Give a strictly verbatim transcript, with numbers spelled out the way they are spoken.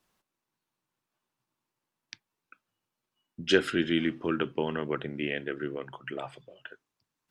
Jeffrey really pulled a boner but in the end everyone could laugh about it.